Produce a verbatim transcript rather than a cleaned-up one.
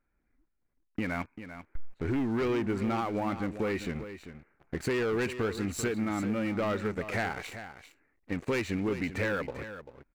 You know, you know. So who really does not want inflation? Like, say you're a rich person sitting on a million dollars worth of cash. Inflation would be terrible.